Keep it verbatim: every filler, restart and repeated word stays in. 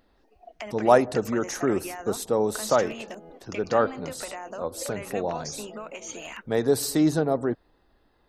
The light of your truth bestows sight to the darkness of sinful eyes. May this season of repentance